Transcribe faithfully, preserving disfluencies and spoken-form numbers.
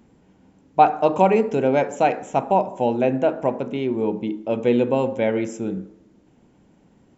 but according to the website support for landed property will be available very soon